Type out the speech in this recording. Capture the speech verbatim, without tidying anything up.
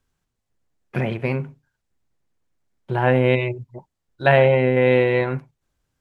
Raven. La de. La de.